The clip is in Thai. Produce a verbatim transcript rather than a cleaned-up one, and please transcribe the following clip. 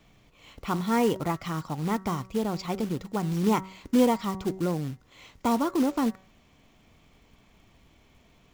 ทำให้ราคาของหน้ากากที่เราใช้กันอยู่ทุกวันนี้เนี่ยมีราคาถูกลงแต่ว่าคุณผู้ฟัง